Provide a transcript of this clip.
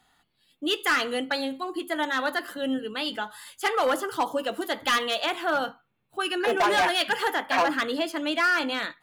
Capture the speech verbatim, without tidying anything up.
นี่จ่ายเงินไปยังต้องพิจารณาว่าจะคืนหรือไม่อีกเหรอฉันบอกว่าฉันขอคุยกับผู้จัดการไงเอ๊ะเธอคุยกันไม่รู้เรื่องแล้วไงก็เธอจัดการปัญหานี้ให้ฉันไม่ได้เนี่ย